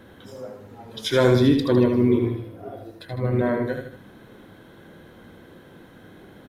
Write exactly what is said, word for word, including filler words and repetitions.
yacuranze iyitwa Nyamunini, Kamananga